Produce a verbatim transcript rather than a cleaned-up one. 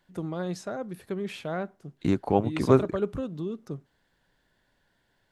mais, sabe? Fica meio chato. E como E que isso você. atrapalha o produto.